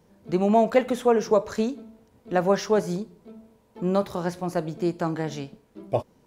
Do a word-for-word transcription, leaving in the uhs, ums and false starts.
Des moments où, quel que soit le choix pris, la voie choisie, notre responsabilité est engagée.